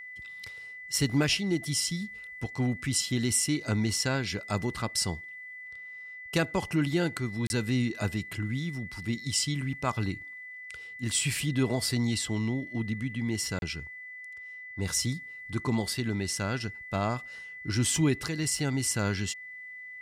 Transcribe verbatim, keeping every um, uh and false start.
Cette machine est ici pour que vous puissiez laisser un message à votre absent. Qu'importe le lien que vous avez avec lui, vous pouvez ici lui parler. Il suffit de renseigner son nom au début du message. Merci de commencer le message par « Je souhaiterais laisser un message ».